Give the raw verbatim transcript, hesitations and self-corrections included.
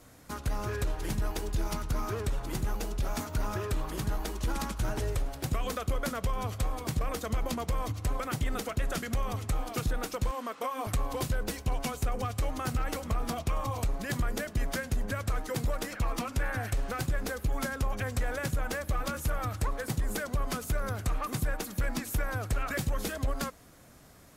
Baronda toi ben d'abord, parle de ma bombe à bord, bana ina toi et t'habilles mort, je chaîne toi bon ma corps, pour baby oh oh ça va to manayo malo oh, ni manye biten di bien pas kyongo ni alone, na tende foule long engele ça n'est pas la ça, excusez-moi ma soeur, vous êtes vénisseur, décrochez mon